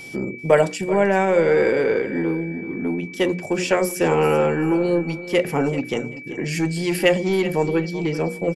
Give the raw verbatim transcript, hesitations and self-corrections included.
Bon, alors tu vois là, euh, le, le week-end prochain, c'est un long week-end, enfin long week-end. Le jeudi est férié, le vendredi, les enfants